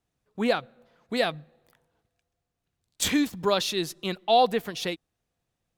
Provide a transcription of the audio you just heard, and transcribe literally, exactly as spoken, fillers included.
We have, we have toothbrushes in all different shapes.